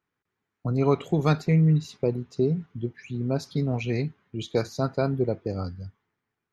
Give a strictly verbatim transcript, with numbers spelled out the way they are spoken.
On y retrouve vingt et une municipalités, depuis Maskinongé jusqu'à Sainte-Anne-de-la-Pérade.